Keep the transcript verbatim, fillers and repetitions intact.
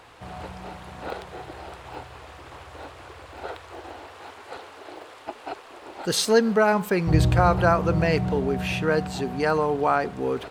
The slim brown fingers carved out the maple with shreds of yellow white wood.